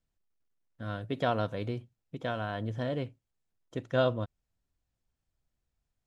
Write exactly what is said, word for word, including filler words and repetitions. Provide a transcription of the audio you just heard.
Rồi, cứ cho là vậy đi, cứ cho là như thế đi. Chết cơm rồi.